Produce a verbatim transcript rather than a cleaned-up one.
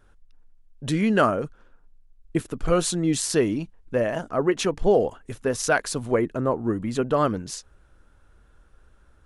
Do you know if the person you see there are rich or poor, if their sacks of wheat are not rubies or diamonds?